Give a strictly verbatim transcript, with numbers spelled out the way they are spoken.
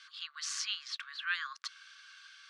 He was seized with realty.